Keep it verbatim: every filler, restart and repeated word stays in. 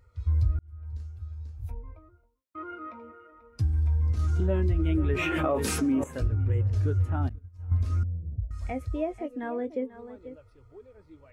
Learning English helps me celebrate good times. S B S acknowledges